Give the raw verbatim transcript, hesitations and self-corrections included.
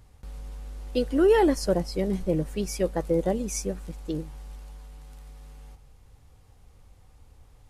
Incluía las oraciones del oficio catedralicio festivo.